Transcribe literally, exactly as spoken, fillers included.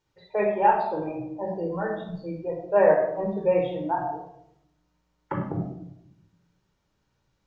tracheostomy as the emergency gift there, intubation method.